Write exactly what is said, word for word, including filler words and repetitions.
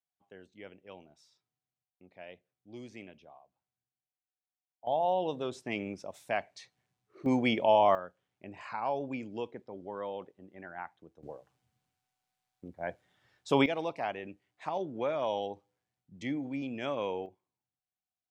there's you have an illness, okay, losing a job. All of those things affect who we are and how we look at the world and interact with the world. Okay, so we got to look at it and how well do we know